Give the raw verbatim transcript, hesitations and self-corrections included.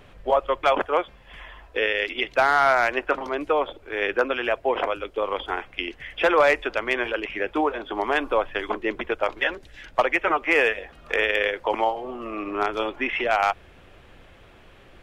cuatro claustros, eh, y está en estos momentos eh, dándole el apoyo al doctor Rosansky. Ya lo ha hecho también en la legislatura en su momento, hace algún tiempito también, para que esto no quede eh, como una noticia